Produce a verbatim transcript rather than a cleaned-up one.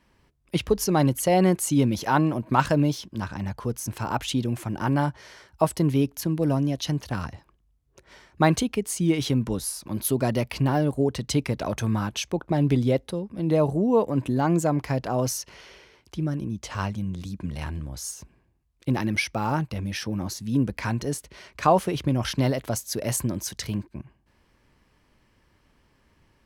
Ich putze meine Zähne, ziehe mich an und mache mich, nach einer kurzen Verabschiedung von Anna, auf den Weg zum Bologna Central. Mein Ticket ziehe ich im Bus und sogar der knallrote Ticketautomat spuckt mein Biglietto in der Ruhe und Langsamkeit aus, die man in Italien lieben lernen muss. In einem Spar, der mir schon aus Wien bekannt ist, kaufe ich mir noch schnell etwas zu essen und zu trinken.